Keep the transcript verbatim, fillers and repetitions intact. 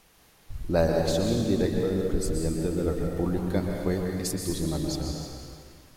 La elección indirecta del Presidente de la República fue institucionalizada.